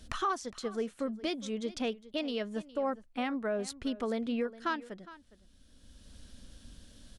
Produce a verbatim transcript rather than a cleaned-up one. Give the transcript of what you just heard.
positively forbid you to take any of the Thorpe Ambrose people into your confidence.